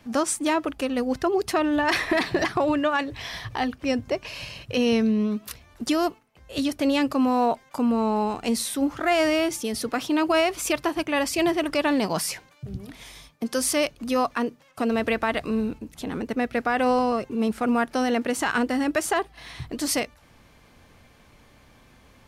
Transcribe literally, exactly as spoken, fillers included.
dos ya porque le gustó mucho la, la uno al, al cliente. Eh, yo... Ellos tenían como, como en sus redes y en su página web ciertas declaraciones de lo que era el negocio. Uh-huh. Entonces yo an- cuando me preparo, generalmente me preparo, me informo harto de la empresa antes de empezar. Entonces